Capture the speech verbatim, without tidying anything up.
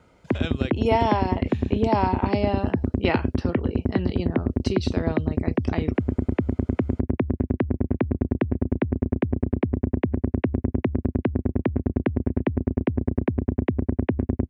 I'm like, yeah, yeah, I, uh, yeah, totally. And, you know, to each their own, like, I, I,